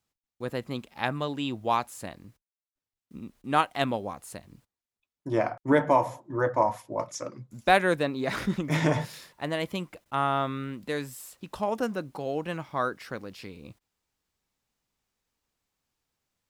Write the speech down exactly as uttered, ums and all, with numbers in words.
with, I think, Emily Watson. N- not Emma Watson. Yeah, rip off, rip off Watson. Better than, yeah. And then I think um, there's, he called them the Golden Heart Trilogy.